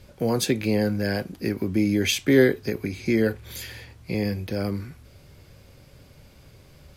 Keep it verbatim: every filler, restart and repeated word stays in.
once again that it would be your Spirit that we hear, and um,